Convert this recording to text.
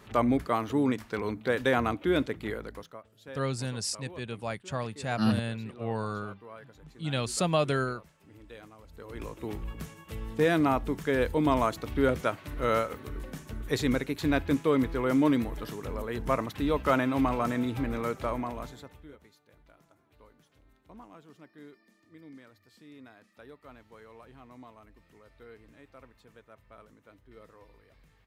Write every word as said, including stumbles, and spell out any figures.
mukaan suunnittelun D N A:n työntekijöitä, koska se throws in a snippet of like Charlie Chaplin or you know some other. Mihin D N A:lle on ilo tullut. D N A tukee omanlaista työtä ö, esimerkiksi näiden toimitilojen monimuotoisuudella, eli varmasti jokainen omanlainen ihminen löytää omanlaisensa työpisteen täältä toimistolta. Omanlaisuus näkyy minun mielestä siinä, että jokainen voi olla ihan omanlainen, kun tulee töihin. Ei tarvitse vetää päälle mitään työroolia.